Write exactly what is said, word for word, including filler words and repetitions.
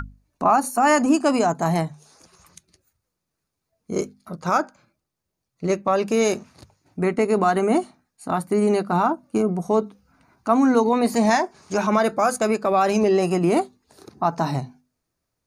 पास शायद ही कभी आता है। ये अर्थात लेखपाल के बेटे के बारे में शास्त्री जी ने कहा कि बहुत कम उन लोगों में से है जो हमारे पास कभी कभार ही मिलने के लिए आता है।